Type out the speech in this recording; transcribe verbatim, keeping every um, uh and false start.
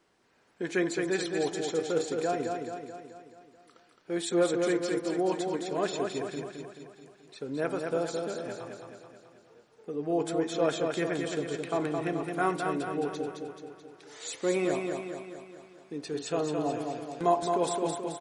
Who drinks of this water shall thirst again. Whosoever drinks of the water which I shall give him shall never thirst forever. But the water which I shall give him shall become in him a fountain of water, springing up into eternal life. Mark's Gospel,